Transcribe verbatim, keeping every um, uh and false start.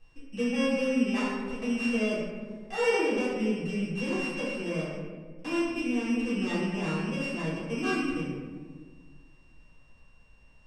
The world will not instead. Oh, what we do just before. I began to run down the side of the mountain.